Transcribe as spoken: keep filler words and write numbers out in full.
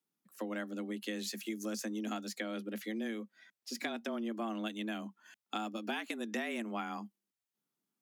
for whatever the week is. If you've listened, you know how this goes. But if you're new, just kind of throwing you a bone and letting you know. Uh, but back in the day in WoW,